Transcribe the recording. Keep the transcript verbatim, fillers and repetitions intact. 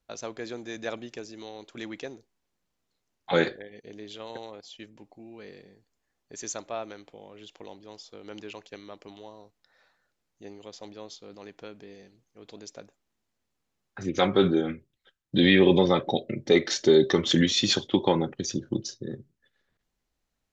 Ah, ça occasionne des derbies quasiment tous les week-ends. Ouais, Et, et les gens euh, suivent beaucoup et, et c'est sympa même pour juste pour l'ambiance, euh, même des gens qui aiment un peu moins. Il y a une grosse ambiance euh, dans les pubs et, et autour des stades. c'est sympa de, de vivre dans un contexte comme celui-ci, surtout quand on apprécie le foot. C'est